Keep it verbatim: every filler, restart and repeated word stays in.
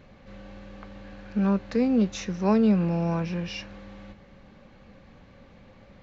ну ты ничего не можешь